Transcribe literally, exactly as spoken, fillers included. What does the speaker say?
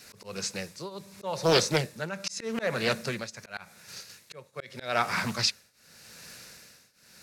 ことをですね、ずっとそうですねななきせいぐらいまでやっておりましたから、今日ここへ来ながら昔